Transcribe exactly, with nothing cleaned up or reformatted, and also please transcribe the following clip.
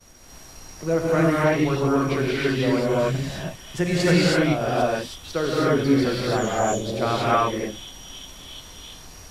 Got a friend who works in church. He said he started uh, started doing research around his job.